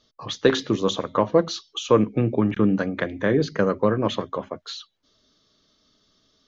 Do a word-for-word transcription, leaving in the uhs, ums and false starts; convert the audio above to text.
Els textos de sarcòfags són un conjunt d'encanteris que decoren els sarcòfags.